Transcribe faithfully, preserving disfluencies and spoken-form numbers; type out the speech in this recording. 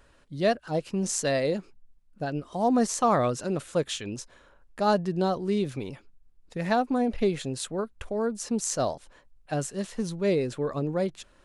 Yet I can say that in all my sorrows and afflictions, God did not leave me. To have my patience work towards himself, as if his ways were unrighteous.